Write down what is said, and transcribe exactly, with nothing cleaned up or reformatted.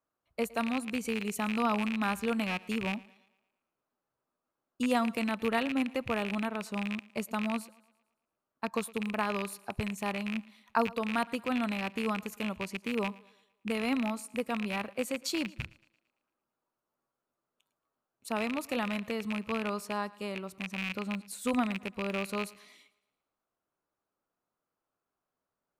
Estamos visibilizando aún más lo negativo y aunque naturalmente por alguna razón estamos acostumbrados a pensar en automático en lo negativo antes que en lo positivo, debemos de cambiar ese chip. Sabemos que la mente es muy poderosa, que los pensamientos son sumamente poderosos